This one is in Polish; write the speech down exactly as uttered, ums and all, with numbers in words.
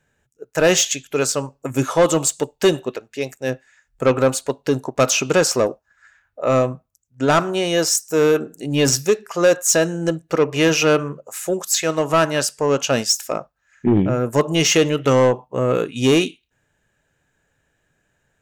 treści, które są, wychodzą spod tynku, ten piękny program spod tynku Patrzy Breslau, dla mnie jest niezwykle cennym probierzem funkcjonowania społeczeństwa mm. w odniesieniu do jej